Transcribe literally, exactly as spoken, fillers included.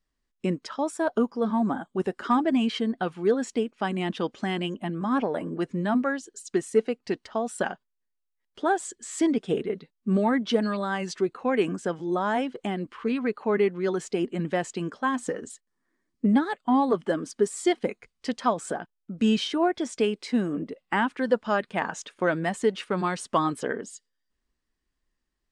In Tulsa, Oklahoma, with a combination of real estate financial planning and modeling with numbers specific to Tulsa, plus syndicated, more generalized recordings of live and pre-recorded real estate investing classes, not all of them specific to Tulsa. Be sure to stay tuned after the podcast for a message from our sponsors.